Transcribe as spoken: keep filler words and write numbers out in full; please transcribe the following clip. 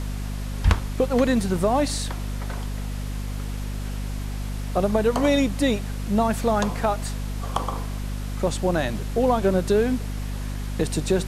Put the wood into the vise, and I've made a really deep knife line cut across one end. All I'm going to do is to just